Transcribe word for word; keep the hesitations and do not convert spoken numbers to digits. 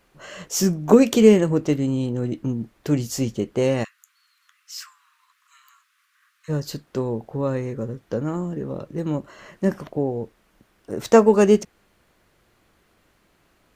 すっごい綺麗なホテルに乗り、うん、取り付いてて、いや、ちょっと怖い映画だったな、あれは。でも、なんかこう、双子が出て、